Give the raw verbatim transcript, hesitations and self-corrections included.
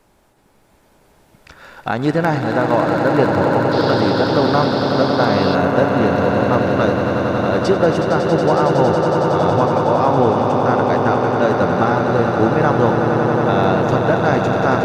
À, như thế này người ta gọi là đất liền thổ, tức là gì? Đất lâu năm. Đất này là đất liền thổ lâu năm, tức là uh, trước đây chúng ta không có ao hồ, uh, hoặc là có ao hồ nhưng chúng ta đã cải tạo cách đây tầm ba mươi đến bốn mươi năm rồi. Uh, phần đất này chúng ta